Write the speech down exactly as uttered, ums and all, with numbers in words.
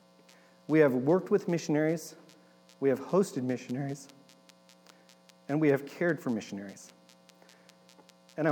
We have worked with missionaries, we have hosted missionaries, and we have cared for missionaries.